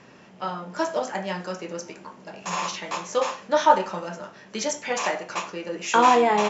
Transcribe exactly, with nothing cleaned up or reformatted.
um cause those aunty uncles they don't speak like English Chinese so know how they converse or not they just press like the calculator they show you